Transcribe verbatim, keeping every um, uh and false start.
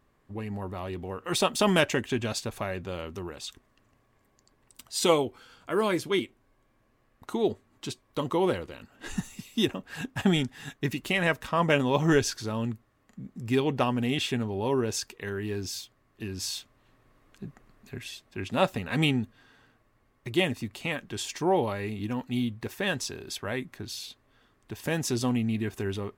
way more valuable, or, or some, some metric to justify the, the risk. So I realized, wait, cool. Just don't go there then. You know, I mean, if you can't have combat in the low risk zone, guild domination of a low risk area is, is there's, there's nothing. I mean, again, if you can't destroy, you don't need defenses, right? Because defenses only need if there's a,